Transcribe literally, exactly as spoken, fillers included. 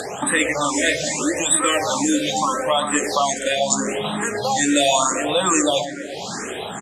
taking on that. We're gonna start a new project five thousand, and uh, literally like.